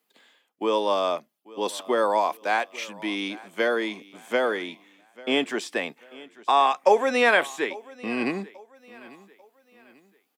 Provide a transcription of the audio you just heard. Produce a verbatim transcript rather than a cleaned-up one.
will uh, will square off. That should be very, very interesting. Uh, over in the N F C. Mm-hmm.